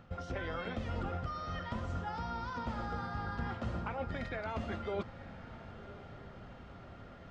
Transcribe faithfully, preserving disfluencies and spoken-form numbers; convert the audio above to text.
Hey, Ernest. I don't think that outfit goes.